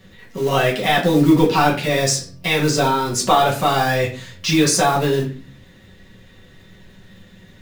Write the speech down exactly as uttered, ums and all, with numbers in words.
like Apple and Google Podcasts, Amazon, Spotify, JioSaavn,